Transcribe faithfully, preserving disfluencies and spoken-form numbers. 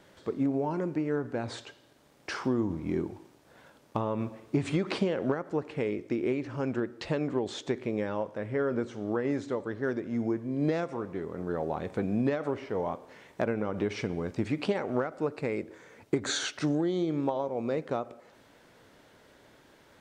but you want to be your best true you. Um, if you can't replicate the eight hundred tendrils sticking out, the hair that's raised over here that you would never do in real life and never show up at an audition with, if you can't replicate extreme model makeup,